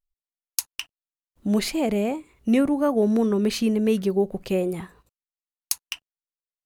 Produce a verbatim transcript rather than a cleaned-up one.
Mũcere nĩ ũrugagwo mũno mĩciĩ-inĩ mĩingĩ gũkũ Kenya.